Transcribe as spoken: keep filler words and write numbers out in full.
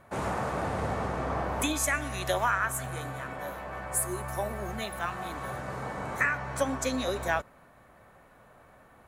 丁香鱼的话，它是远洋的，属于澎湖那方面的，它中间有一条。